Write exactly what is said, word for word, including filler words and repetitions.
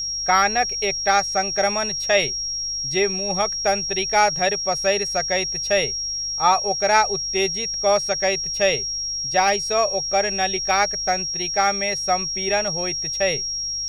कानक एकटा सङ्क्रमण छै जे मुँहक तन्त्रिका धरि पसरि सकैत छै आ ओकरा उत्तेजित कऽ सकैत छै जाहिसँ ओकर नलिकाक तन्त्रिकामे सम्पीड़न होइत छै।